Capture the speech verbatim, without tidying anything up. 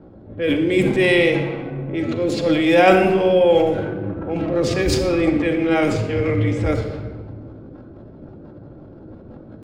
permite ir consolidando un proceso de internacionalización.